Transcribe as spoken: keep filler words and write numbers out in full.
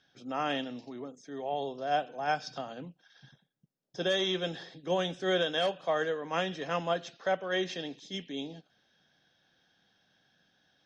nine, and we went through all of that last time. Today, even going through it in Elkhart, it reminds you how much preparation and keeping